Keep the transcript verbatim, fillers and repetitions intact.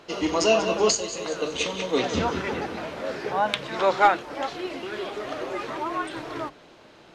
بیمزار نبوس ایسان یا دمشون نگوید. ایبا خان